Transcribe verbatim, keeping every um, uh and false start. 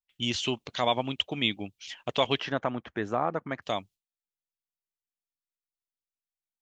E isso acabava muito comigo. A tua rotina tá muito pesada? Como é que tá?